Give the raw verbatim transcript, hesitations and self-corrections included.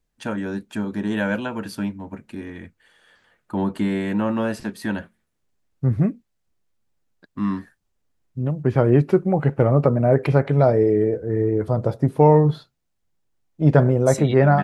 Chao, yo de hecho quería ir a verla por eso mismo, porque como que no, no decepciona. Ujú. Mm. No, pues ahí estoy como que esperando también a ver que saquen la de eh, Fantastic Four y también la que Sí, llena